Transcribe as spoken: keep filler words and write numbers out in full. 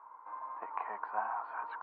It kicks ass. It's